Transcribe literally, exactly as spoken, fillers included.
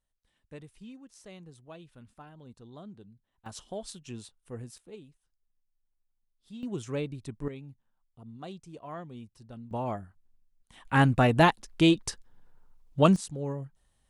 that if he would send his wife and family to London as hostages for his faith, he was ready to bring a mighty army to Dunbar, and by that gate once more